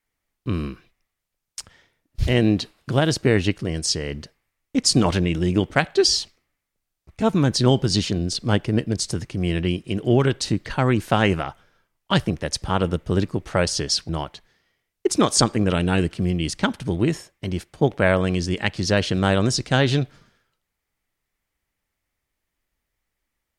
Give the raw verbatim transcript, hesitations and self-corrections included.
Hmm. And Gladys Berejiklian said, it's not an illegal practice. Governments in all positions make commitments to the community in order to curry favour. I think that's part of the political process, not. It's not something that I know the community is comfortable with, and if pork barrelling is the accusation made on this occasion,